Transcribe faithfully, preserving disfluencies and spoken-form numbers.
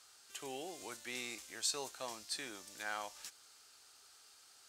tool would be your silicone tube. Now,